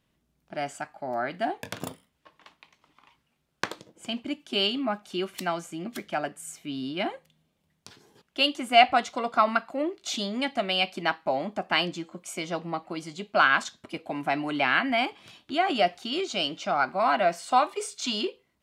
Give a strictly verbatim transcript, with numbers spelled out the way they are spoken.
para essa corda. Sempre queimo aqui o finalzinho, porque ela desfia. Quem quiser pode colocar uma continha também aqui na ponta, tá? Indico que seja alguma coisa de plástico, porque como vai molhar, né? E aí aqui, gente, ó, agora é só vestir